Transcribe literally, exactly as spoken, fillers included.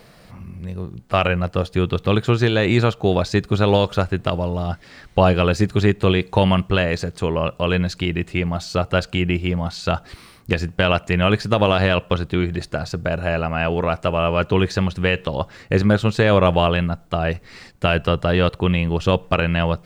niin kuin tarina tuosta jutusta. Oliko sulla silleen isossa kuvassa, sit kun se loksahti tavallaan paikalle, sit kun siitä tuli commonplace, että sulla oli ne skidit himassa tai skidi himassa ja sitten pelattiin, niin oliko se tavallaan helppo sit yhdistää se perhe-elämä ja ura tavallaan, vai tuliko semmoista vetoa? Esimerkiksi sun seuravalinnat tai, tai tota, jotkut niin kuin sopparineuvot,